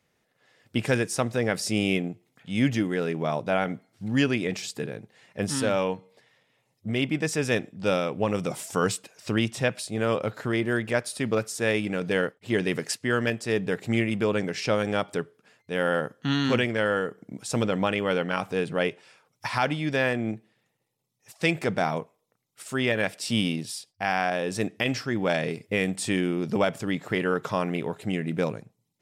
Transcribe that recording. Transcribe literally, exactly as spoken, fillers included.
because it's something I've seen you do really well that I'm really interested in. And mm. so maybe this isn't the one of the first three tips, you know, a creator gets to, but let's say, you know, they're here, they've experimented, they're community building, they're showing up, they're they're mm. putting their some of their money where their mouth is, right? How do you then think about free N F Ts as an entryway into the Web three creator economy or community building?